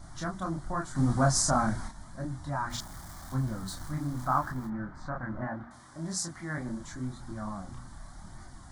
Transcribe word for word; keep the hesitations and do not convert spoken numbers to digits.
jumped on the porch from the west side, then dashed windows, leaving the balcony near the southern end, and disappearing in the trees beyond.